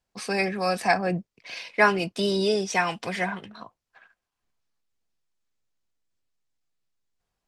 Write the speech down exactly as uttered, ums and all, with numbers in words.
所以说才会让你第一印象不是很好。